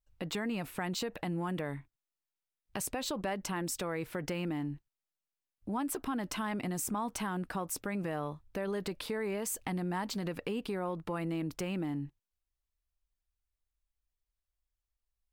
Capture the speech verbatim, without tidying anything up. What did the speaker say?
a journey of friendship and wonder. A special bedtime story for Damon. Once upon a time in a small town called Springville, there lived a curious and imaginative eight-year-old boy named Damon.